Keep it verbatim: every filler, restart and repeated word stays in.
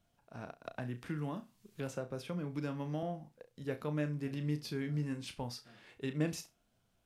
à aller plus loin grâce à la passion, mais au bout d'un moment, il y a quand même des limites humaines, je pense. Et même si